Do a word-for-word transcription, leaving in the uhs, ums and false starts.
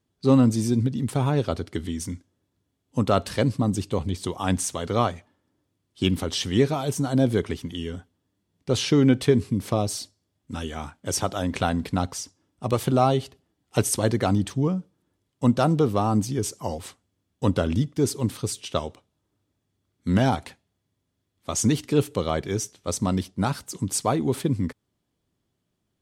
sondern sie sind mit ihm verheiratet gewesen. Und da trennt man sich doch nicht so eins, zwei, drei. Jedenfalls schwerer als in einer wirklichen Ehe. Das schöne Tintenfass, na ja, es hat einen kleinen Knacks, aber vielleicht als zweite Garnitur? Und dann bewahren sie es auf. Und da liegt es und frisst Staub. Merk, was nicht griffbereit ist, was man nicht nachts um zwei Uhr finden kann.